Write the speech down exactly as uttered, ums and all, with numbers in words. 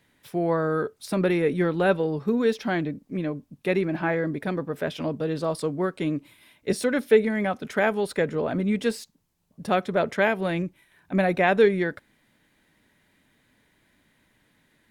for somebody at your level who is trying to, you know, get even higher and become a professional, but is also working, is sort of figuring out the travel schedule. I mean, you just talked about traveling. I mean, I gather you're